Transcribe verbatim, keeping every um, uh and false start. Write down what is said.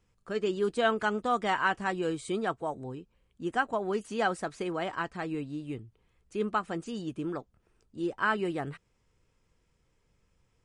佢哋要將更多嘅亞太裔選入國會。而家國會只有十四位亞太裔議員，佔百分之二點六，而亞裔人